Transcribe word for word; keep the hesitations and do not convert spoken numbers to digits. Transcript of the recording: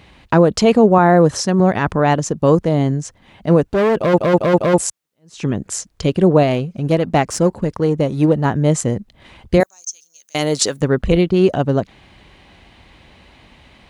I would take a wire with similar apparatus at both ends and would throw it over, over, over instruments, take it away, and get it back so quickly that you would not miss it, thereby taking advantage of the rapidity of electricity.